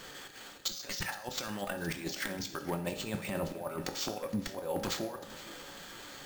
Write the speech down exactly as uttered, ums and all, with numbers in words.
Just how thermal energy is transferred when making a pan of water before, boil before